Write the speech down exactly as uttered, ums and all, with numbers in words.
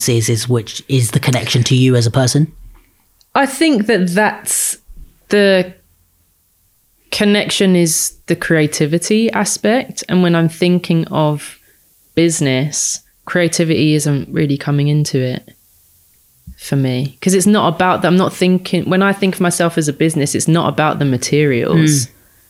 is, is which is the connection to you as a person? I think that that's the connection is the creativity aspect. And when I'm thinking of business, creativity isn't really coming into it for me, because it's not about that. I'm not thinking, when I think of myself as a business, it's not about the materials. Mm.